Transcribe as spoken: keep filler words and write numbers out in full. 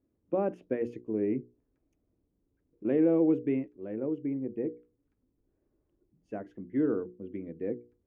But basically, Layla was being Layla was being a dick. Zach's computer was being a dick.